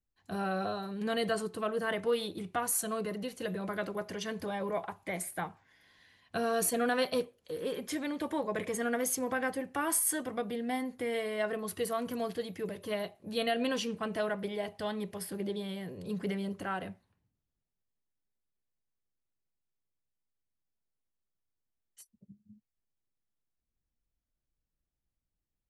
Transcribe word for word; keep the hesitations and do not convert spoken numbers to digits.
Eh, non è da sottovalutare, poi il pass noi per dirti l'abbiamo pagato quattrocento euro a testa. Eh, se non ave- e, e- ci è venuto poco perché se non avessimo pagato il pass probabilmente avremmo speso anche molto di più perché viene almeno cinquanta euro a biglietto ogni posto che devi- in cui devi entrare.